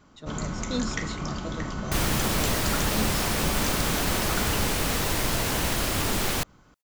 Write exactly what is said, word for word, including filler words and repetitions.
一応ね、スピンしてしまった時が